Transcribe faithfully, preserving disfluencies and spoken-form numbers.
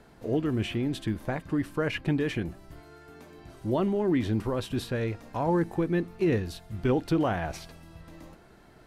older machines to factory fresh condition. One more reason for us to say our equipment is built to last.